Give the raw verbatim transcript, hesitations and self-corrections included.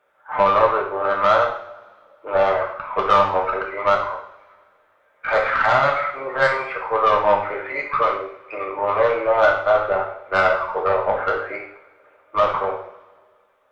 حالا به قول من نه خدا حافظی مکن. پس حرف میزنی که خدا حافظی کنی، این گونه نه ازم نه خدا حافظی مکن.